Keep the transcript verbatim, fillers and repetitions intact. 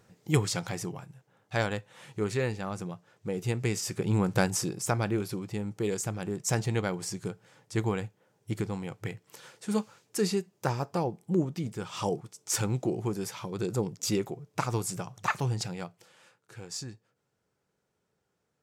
又想开始玩了。还有嘞，有些人想要什么，每天背十个英文单词，三百六十五天背了三千六百五十个，结果嘞一个都没有背。所以说这些达到目的的好成果或者是好的这种结果，大家都知道，大家都很想要，可是